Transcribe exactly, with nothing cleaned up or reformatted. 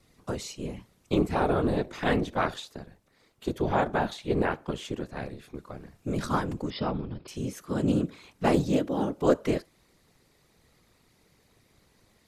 حاشیه: این ترانه پنج بخش داره که تو هر بخش یه نقاشی رو تعریف میکنه. میخوایم گوشامون رو تیز کنیم و یه بار با دقت